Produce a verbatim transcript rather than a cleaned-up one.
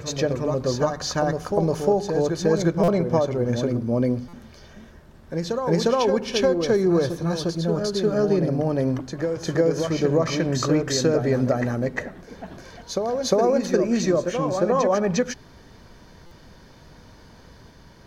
This gentleman with the rucksack on the forecourt says, "Good morning, Padre." And I said, "Good morning." And he said, "Oh, and he said, oh which church are you with?" And I said, "You know, it's too early in the morning to go through the Russian, Greek, Serbian dynamic." So I went for the easy option. He said, "Oh, I'm Egyptian."